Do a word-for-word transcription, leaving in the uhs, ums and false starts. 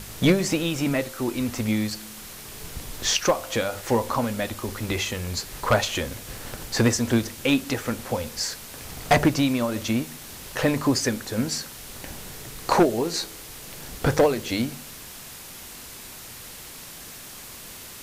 Use the Easy Medical Interviews structure for a common medical conditions question. So this includes eight different points: epidemiology, clinical symptoms, cause, pathology,